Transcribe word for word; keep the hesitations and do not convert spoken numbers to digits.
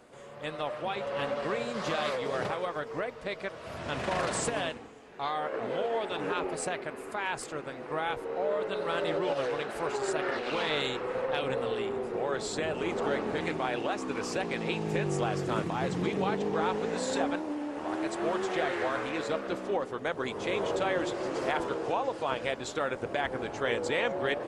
in the white and green Jaguar. However, Greg Pickett and Forrest said are more than half a second faster than Graf or than Randy Ruhlman, running first and second way out in the lead. Forrest said leads Greg Pickett by less than a second, eight tenths last time by. As we watch Graf with the seven, Rocket Sports Jaguar, he is up to fourth. Remember, he changed tires after qualifying, had to start at the back of the Trans Am grid.